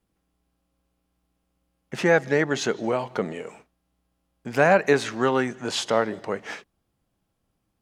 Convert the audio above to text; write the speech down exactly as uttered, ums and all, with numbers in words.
if you have neighbors that welcome you, that is really the starting point.